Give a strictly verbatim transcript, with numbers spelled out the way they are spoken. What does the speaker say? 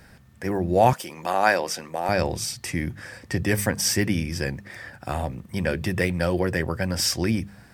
They were walking miles and miles to to different cities, and um, you know, did they know where they were going to sleep?